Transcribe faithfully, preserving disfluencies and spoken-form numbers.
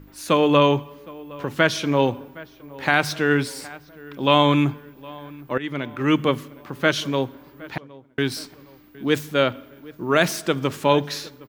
solo, professional pastors, alone, or even a group of professional pastors with the rest of the folks